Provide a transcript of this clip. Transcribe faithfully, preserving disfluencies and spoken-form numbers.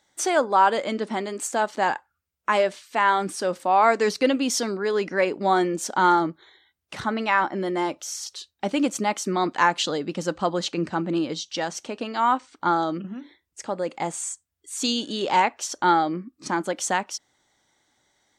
I'd say a lot of independent stuff that I have found so far. There's going to be some really great ones um, coming out in the next, I think it's next month actually, because a publishing company is just kicking off. Um, mm-hmm. It's called like S C E X, um, sounds like sex.